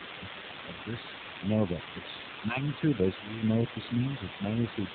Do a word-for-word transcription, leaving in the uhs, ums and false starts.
of this nova. It's magnitude, basically. You know what this means? It's magnitude